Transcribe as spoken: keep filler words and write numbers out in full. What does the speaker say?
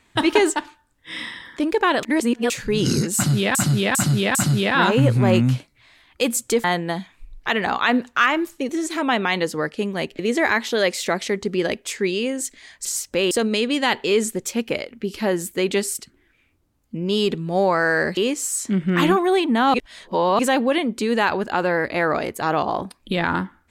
Because think about it. There's these trees. Yeah, yeah, yeah, yeah. Right? Mm-hmm. Like, it's different. I don't know. I'm, I'm, this is how my mind is working. Like, these are actually like structured to be like trees, space. So maybe that is the ticket because they just need more space. Mm-hmm. I don't really know. Because I wouldn't do that with other aeroids at all. Yeah.